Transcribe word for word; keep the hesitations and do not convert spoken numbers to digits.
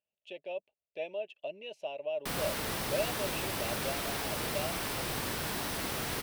checkup તેમજ અન્ય સારવાર ઉપર ગયા વર્ષે લાદવામાં આવેલા